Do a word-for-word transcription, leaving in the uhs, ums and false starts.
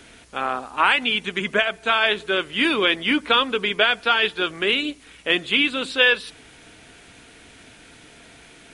Uh, I need to be baptized of you, and you come to be baptized of me? And Jesus says,